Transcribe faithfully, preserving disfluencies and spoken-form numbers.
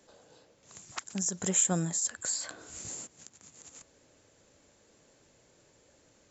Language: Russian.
запрещенный секс